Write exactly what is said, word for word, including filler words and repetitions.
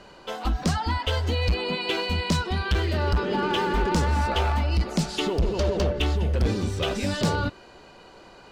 Transação.